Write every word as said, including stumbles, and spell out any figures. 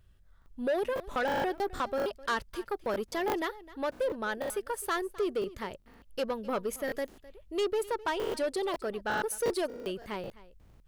ମୋର ଫଳପ୍ରଦ ଭାବରେ ଆର୍ଥିକ ପରିଚାଳନା ମୋତେ ମାନସିକ ଶାନ୍ତି ଦେଇଥାଏ ଏବଂ ଭବିଷ୍ୟତରେ ନିବେଶ ପାଇଁ ଯୋଜନା କରିବାକୁ ସୁଯୋଗ ଦେଇଥାଏ।